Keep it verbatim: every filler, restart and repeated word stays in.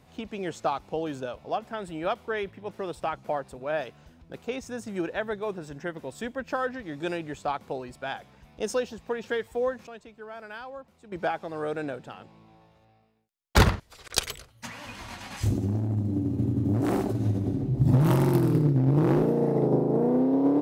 keeping your stock pulleys though. A lot of times when you upgrade, people throw the stock parts away. In the case of this, if you would ever go with a centrifugal supercharger, you're gonna need your stock pulleys back. Installation is pretty straightforward. It should only take you around an hour. So you'll be back on the road in no time.